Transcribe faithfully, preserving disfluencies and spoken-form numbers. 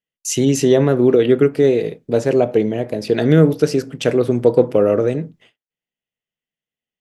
Sí, se llama Duro. Yo creo que va a ser la primera canción. A mí me gusta así escucharlos un poco por orden.